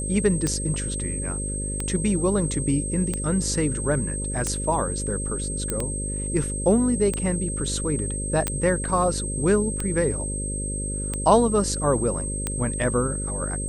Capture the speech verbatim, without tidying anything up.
even disinterested enough to be willing to be in the unsaved remnant as far as their persons go, if only they can be persuaded that their cause will prevail. All of us are willing, whenever our